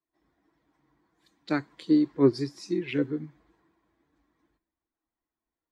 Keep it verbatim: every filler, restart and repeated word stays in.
w takiej pozycji, żebym